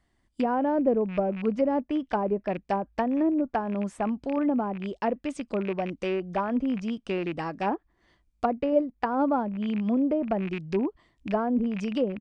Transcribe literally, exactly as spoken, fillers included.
ಯಾರಾದರೊಬ್ಬ ಗುಜರಾತಿ ಕಾರ್ಯಕರ್ತ ತನ್ನನ್ನು ತಾನು ಸಂಪೂರ್ಣವಾಗಿ ಅರ್ಪಿಸಿಕೊಳ್ಳುವಂತೆ ಗಾಂಧೀಜಿ ಕೇಳಿದಾಗ, ಪಟೇಲ್ ತಾವಾಗಿ ಮುಂದೆ ಬಂದಿದ್ದು ಗಾಂಧೀಜಿಗೆ